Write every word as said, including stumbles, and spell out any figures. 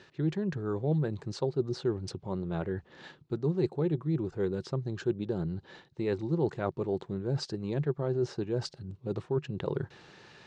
She returned to her home and consulted the servants upon the matter, but though they quite agreed with her that something should be done, they had little capital to invest in the enterprises suggested by the fortune-teller.